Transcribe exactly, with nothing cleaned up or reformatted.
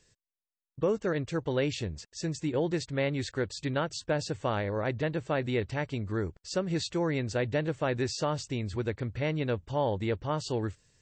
Both are interpolations, since the oldest manuscripts do not specify or identify the attacking group. Some historians identify this Sosthenes with a companion of Paul the Apostle,